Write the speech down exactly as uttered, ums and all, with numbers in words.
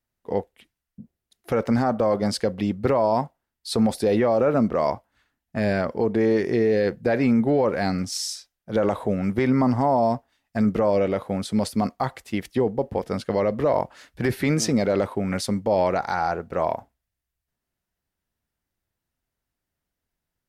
och för att den här dagen ska bli bra så måste jag göra den bra. Eh, och det är, där ingår ens relation. Vill man ha en bra relation så måste man aktivt jobba på att den ska vara bra. För det finns mm. inga relationer som bara är bra.